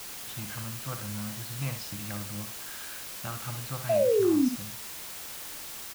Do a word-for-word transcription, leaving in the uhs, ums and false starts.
所以他们做的呢就是面食比较多，然后他们做饭也挺好吃。